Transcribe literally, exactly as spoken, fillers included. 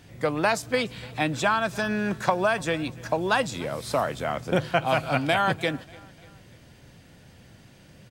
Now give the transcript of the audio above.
Gillespie and Jonathan Collegio, Collegio sorry, Jonathan, of American